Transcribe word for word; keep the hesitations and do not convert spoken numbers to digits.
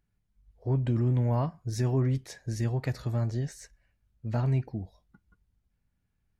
Route de l'Aunois, zéro huit, zéro quatre-vingt-dix Warnécourt